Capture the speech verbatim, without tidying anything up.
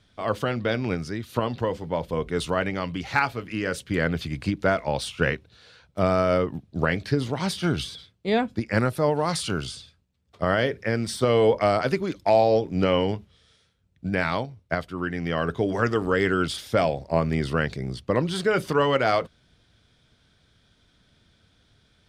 Our friend Ben Lindsay from Pro Football Focus, writing on behalf of E S P N, if you could keep that all straight, uh, ranked his rosters. Yeah. The N F L rosters. All right. And so uh, I think we all know now, after reading the article, where the Raiders fell on these rankings. But I'm just going to throw it out.